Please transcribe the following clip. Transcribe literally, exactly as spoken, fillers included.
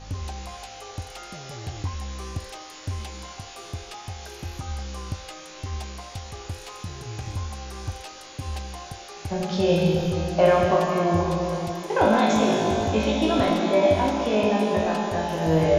Che era un po' più però no, sì, effettivamente anche la mia ragazza, che